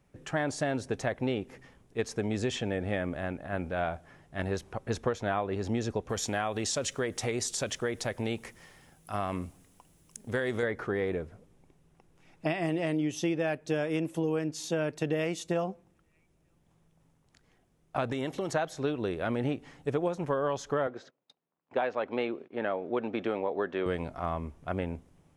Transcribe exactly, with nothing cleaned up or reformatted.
transcends the technique. It's the musician in him and and uh, and his his personality, his musical personality. Such great taste, such great technique. Um, very very creative. And and you see that uh, influence uh, today still? Uh, the influence, absolutely. I mean, he if it wasn't for Earl Scruggs, guys like me, you know, wouldn't be doing what we're doing. Um, I mean,